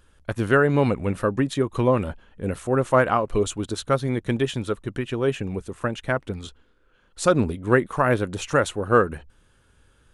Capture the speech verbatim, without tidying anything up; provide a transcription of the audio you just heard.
At the very moment when Fabrizio Colonna, in a fortified outpost, was discussing the conditions of capitulation with the French captains, suddenly great cries of distress were heard.